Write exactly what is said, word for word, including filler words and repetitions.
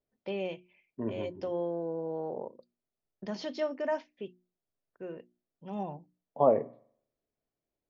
で、うん、うん、えっうん。と、ナショジオグラフィックの、はい。